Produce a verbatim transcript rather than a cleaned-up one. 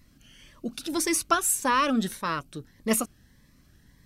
O que vocês passaram de fato nessa